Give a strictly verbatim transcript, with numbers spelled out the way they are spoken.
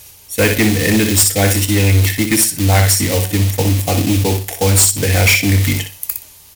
Seit dem Ende des Dreißigjährigen Krieges lag sie auf dem von Brandenburg-Preußen beherrschten Gebiet.